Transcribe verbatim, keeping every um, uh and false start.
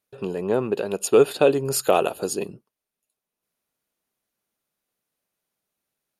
Seitenlänge mit einer zwölfteiligen Skala versehen.